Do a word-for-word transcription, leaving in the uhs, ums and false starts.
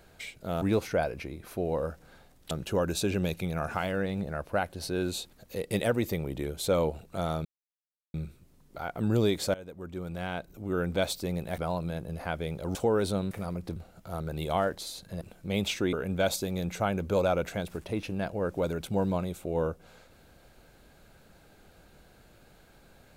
uh, real strategy for um, to our decision making in our hiring, in our practices, in everything we do. So um, I'm really excited that we're doing that. We're investing in development and having a tourism, economic, um, and the arts, and Main Street. We're investing in trying to build out a transportation network, whether it's more money for